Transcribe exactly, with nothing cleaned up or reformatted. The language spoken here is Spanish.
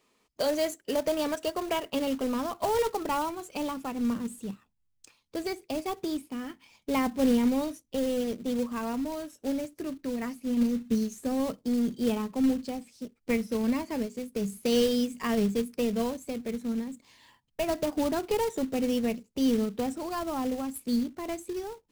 Entonces lo teníamos que comprar en el colmado o lo comprábamos en la farmacia. Entonces esa tiza la poníamos, eh, dibujábamos una estructura así en el piso y, y era con muchas personas, a veces de seis, a veces de doce personas. Pero te juro que era súper divertido. ¿Tú has jugado algo así parecido?